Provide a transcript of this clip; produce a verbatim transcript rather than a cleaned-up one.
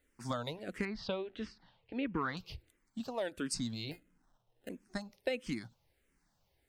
learning, okay? So just give me a break. You can learn through T V. Thank, thank, thank you.